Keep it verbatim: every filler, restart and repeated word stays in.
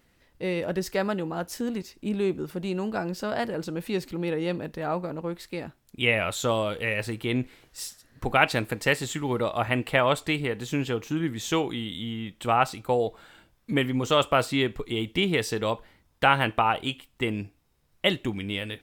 Øh, og det skal man jo meget tidligt i løbet, fordi nogle gange så er det altså med firs kilometer hjem, at det afgørende ryk sker. Ja, og så altså igen, Pogačar er en fantastisk cykelrytter, og han kan også det her. Det synes jeg jo tydeligt, vi så i, i Dvars i går. Men vi må så også bare sige, at i det her setup, der er han bare ikke den alt dominerende